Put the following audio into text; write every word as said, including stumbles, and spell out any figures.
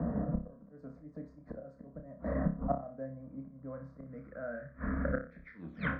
there's a three sixty uh, scope in it. Um, then you, you can go and say make uh,